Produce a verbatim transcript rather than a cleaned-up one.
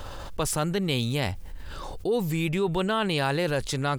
पसंद नेईं ऐ। ओह् वीडियो बनाने आह्‌ले रचनाकार